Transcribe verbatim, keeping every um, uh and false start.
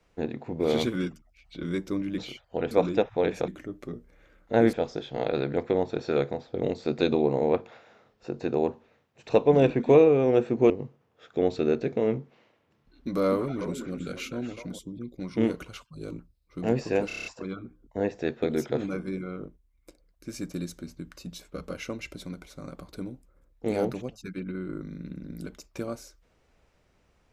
Et du coup, bah, J'avais j'avais tendu les on les fait tendu partir pour les faire. les clopes, heu, Ah au oui, faire sécher, ouais, elles avaient bien commencé ces vacances. Mais bon, c'était drôle en vrai. C'était drôle. Tu te rappelles, on avait fait quoi? euh, On a fait quoi? Ça commence à dater quand même. Bah ouais, moi je me souviens de la chambre, je me souviens qu'on jouait Hmm. à Clash Royale. On jouait Ah oui, beaucoup à c'est vrai. Clash C'était Royale. ah oui, c'était l'époque de Tu sais, Clash. on avait, euh, tu sais, c'était l'espèce de petite, je sais pas, pas chambre, je sais pas si on appelle ça un appartement. Et à Non, je- droite, il y avait le, hum, la petite terrasse.